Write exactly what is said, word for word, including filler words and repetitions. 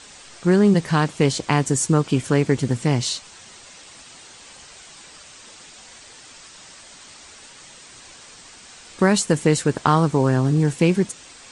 Grilling the codfish adds a smoky flavor to the fish. Brush the fish with olive oil and your favorite